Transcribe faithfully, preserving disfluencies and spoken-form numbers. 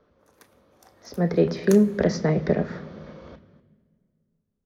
смотреть фильм про снайперов